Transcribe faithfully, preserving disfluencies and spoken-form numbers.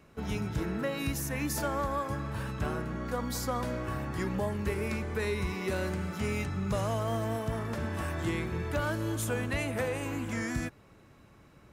仍然未死心，難甘心遙望你被人熱吻，仍跟隨你喜。